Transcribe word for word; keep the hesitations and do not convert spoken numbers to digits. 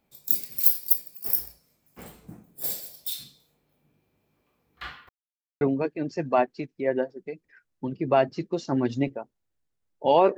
करूंगा कि उनसे बातचीत किया जा सके, उनकी बातचीत को समझने का। और